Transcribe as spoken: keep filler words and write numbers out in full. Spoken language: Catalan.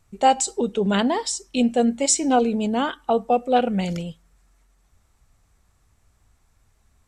Les autoritats otomanes intentessin eliminar el poble armeni.